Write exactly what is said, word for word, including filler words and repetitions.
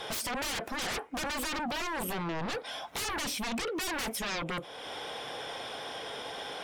araştırma yapılarak dinozorun boyun uzunluğunun on beş virgül bir metre olduğu